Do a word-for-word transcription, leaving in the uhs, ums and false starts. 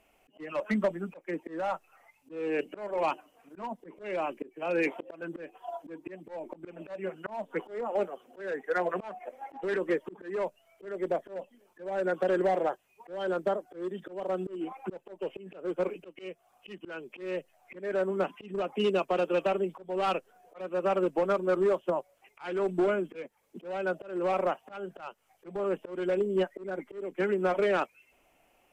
y en los cinco minutos que se da de prórroga no se juega, que se da de justamente del tiempo complementario, no se juega, bueno, se juega, adicionamos nomás, fue lo que sucedió, fue lo que pasó, se va a adelantar el Barra, se va a adelantar Federico Barrandí, los pocos hinchas de Cerrito que chiflan, que generan una silbatina para tratar de incomodar, para tratar de poner nervioso al ombuense, se va a adelantar el Barra, salta, se mueve sobre la línea el arquero Kevin Larrea,